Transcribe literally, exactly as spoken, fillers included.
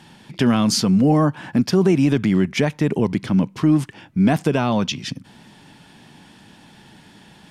around some more until they'd either be rejected or become approved methodologies.